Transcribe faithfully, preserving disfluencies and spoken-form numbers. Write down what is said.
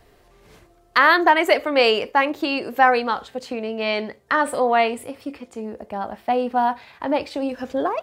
And that is it from me. Thank you very much for tuning in. As always, if you could do a girl a favour and make sure you have liked